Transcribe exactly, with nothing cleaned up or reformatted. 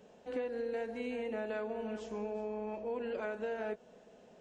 الذين لهم سوء العذاب